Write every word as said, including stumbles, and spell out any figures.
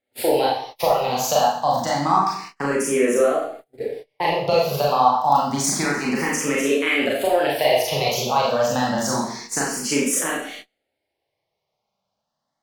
former Prime Minister of Denmark. Hello to you as well. Good. And both of them are on the Security and Defence Committee and the Foreign Affairs Committee, either as members or substitutes. Uh,